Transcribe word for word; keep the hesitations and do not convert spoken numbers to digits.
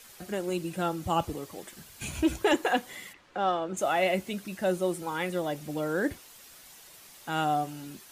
definitely become popular culture. um, so I, I think because those lines are like blurred, um,